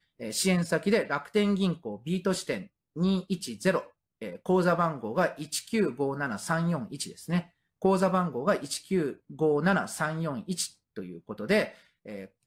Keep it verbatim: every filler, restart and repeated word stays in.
支援先で楽天銀行ビート支店にいちゼロ、口座番号がいちきゅうごななさんよんいちですね。口座番号がいちきゅうごななさんよんいちということで、